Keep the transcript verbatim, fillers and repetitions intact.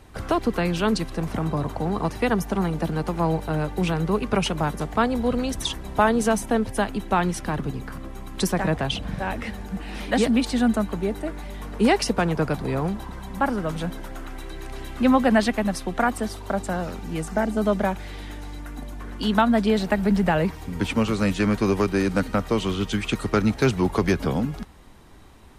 Kto tutaj rządzi w tym Fromborku? Otwieram stronę internetową e, urzędu i proszę bardzo, pani burmistrz, pani zastępca i pani skarbnik. Czy sekretarz? Tak. tak. W naszym ja... mieście rządzą kobiety. Jak się panie dogadują? Bardzo dobrze. Nie mogę narzekać na współpracę. Współpraca jest bardzo dobra. I mam nadzieję, że tak będzie dalej. Być może znajdziemy tu dowody jednak na to, że rzeczywiście Kopernik też był kobietą.